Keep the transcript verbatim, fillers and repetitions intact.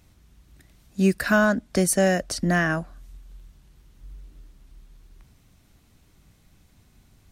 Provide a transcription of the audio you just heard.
You can't desert now.